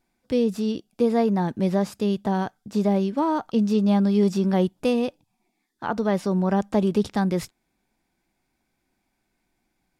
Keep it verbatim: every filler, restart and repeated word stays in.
ページデザイナー目指していた時代はエンジニアの友人がいてアドバイスをもらったりできたんです。